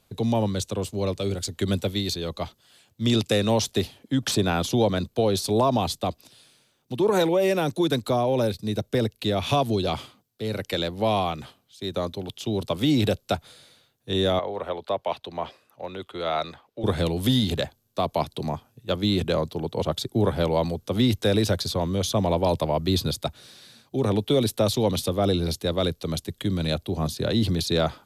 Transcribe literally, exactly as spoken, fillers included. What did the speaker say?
kun maailmanmestaruus vuodelta yhdeksänkymmentäviisi, joka miltei nosti yksinään Suomen pois lamasta. Mutta urheilu ei enää kuitenkaan ole niitä pelkkiä havuja, perkele vaan. Siitä on tullut suurta viihdettä ja urheilutapahtuma on nykyään urheiluviihde-tapahtuma. Ja viihde on tullut osaksi urheilua, mutta viihteen lisäksi se on myös samalla valtavaa bisnestä. Urheilu työllistää Suomessa välillisesti ja välittömästi kymmeniä tuhansia ihmisiä.